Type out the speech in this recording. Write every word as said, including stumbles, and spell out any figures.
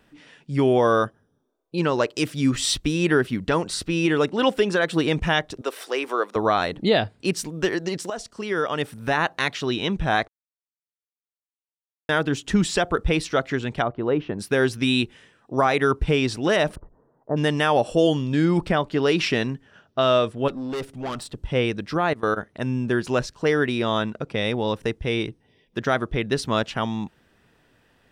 your, you know, like if you speed or if you don't speed, or like little things that actually impact the flavor of the ride. Yeah. It's it's less clear on if that actually impacts. Now there's two separate pay structures and calculations. There's the rider pays Lyft, and then now a whole new calculation of what Lyft wants to pay the driver, and there's less clarity on, okay, well, if they pay, the driver paid this much, how